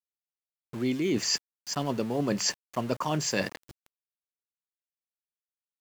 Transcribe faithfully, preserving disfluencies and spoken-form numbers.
relives some of the moments from the concert.